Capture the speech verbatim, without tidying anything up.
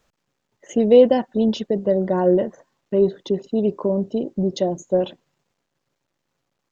Si veda Principe del Galles per i successivi conti di Chester.